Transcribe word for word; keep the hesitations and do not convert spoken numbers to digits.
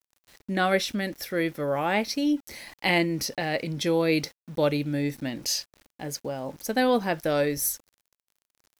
nourishment through variety, and uh, enjoyed body movement as well. So they all have those